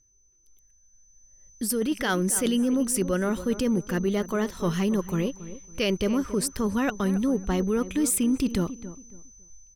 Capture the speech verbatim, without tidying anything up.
যদি কাউন্সেলিঙে মোক জীৱনৰ সৈতে মোকাবিলা কৰাত সহায় নকৰে তেন্তে মই সুস্থ হোৱাৰ অন্য উপায়বোৰক লৈ চিন্তিত।